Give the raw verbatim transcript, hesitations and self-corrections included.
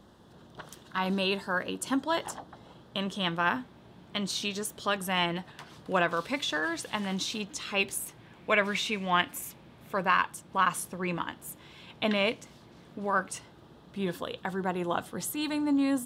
I made her a template in Canva, and she just plugs in whatever pictures, and then she types whatever she wants for that last three months. And it worked beautifully. Everybody loved receiving the news